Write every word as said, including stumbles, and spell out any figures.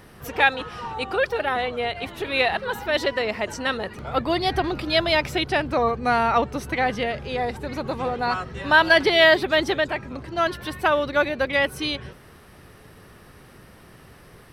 I kulturalnie, i w przyjemnej atmosferze dojechać na metr. Ogólnie to mkniemy jak Seicento na autostradzie i ja jestem zadowolona. Mam nadzieję, że będziemy tak mknąć przez całą drogę do Grecji.